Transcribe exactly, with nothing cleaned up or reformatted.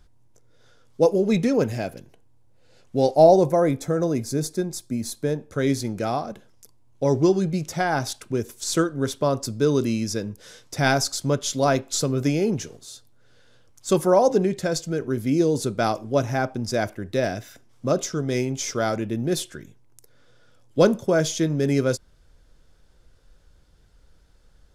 What will we do in heaven? Will all of our eternal existence be spent praising God? Or will we be tasked with certain responsibilities and tasks much like some of the angels? So for all the New Testament reveals about what happens after death, much remains shrouded in mystery. One question many of us